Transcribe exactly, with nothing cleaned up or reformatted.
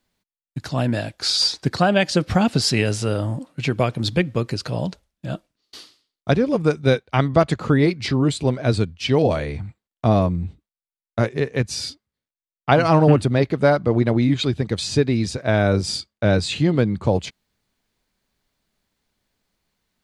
The climax. The climax of prophecy, as uh, Richard Bauckham's big book is called. Yeah. I did love that, that I'm about to create Jerusalem as a joy. Um, uh, it, it's, I don't, I don't know what to make of that, but we know we usually think of cities as, as human culture.